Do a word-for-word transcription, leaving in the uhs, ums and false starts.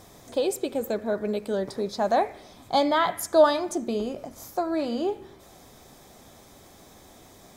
case because they're perpendicular to each other, and that's going to be three